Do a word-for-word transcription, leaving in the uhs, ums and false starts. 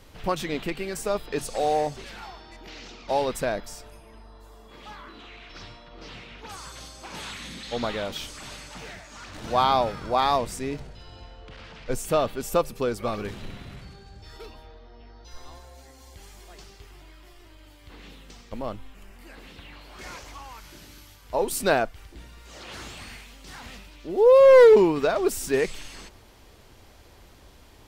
punching and kicking and stuff, it's all all attacks. Oh my gosh. Wow, wow, see? It's tough. It's tough to play as Babidi. Come on. Oh snap. Woo! That was sick.